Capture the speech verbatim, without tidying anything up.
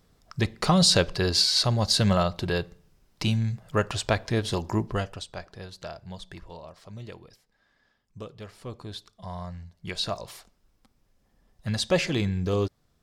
The concept is somewhat similar to the team retrospectives or group retrospectives that most people are familiar with, but they're focused on yourself. And especially in those